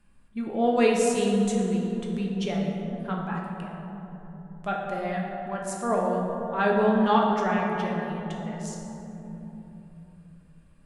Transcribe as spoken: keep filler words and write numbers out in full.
You always seemed to me to be Jenny come back again. But there, once for all, I will not drag Jenny into this.